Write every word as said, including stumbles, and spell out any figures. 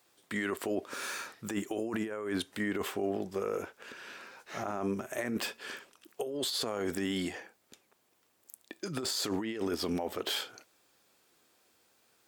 beautiful. The audio is beautiful. The um, and also the the surrealism of it